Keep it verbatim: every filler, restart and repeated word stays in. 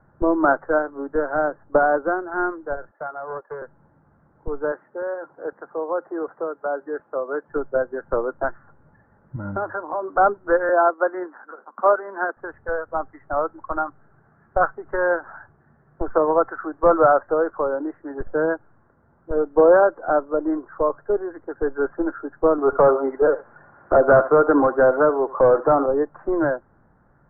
ما مطرح بوده هست. بعضا هم در سنوات گذشته اتفاقاتی افتاد، بعضی ثابت شد، بعضی ثابت نشد. من من به اولین کار این هستش که من پیشنهاد میکنم وقتی که مسابقات فوتبال به هفته‌های پایانیش میرسه باید اولین فاکتوری که فدراسیون فوتبال به کار میگیره از افراد مجرب و کاردان و یک تیم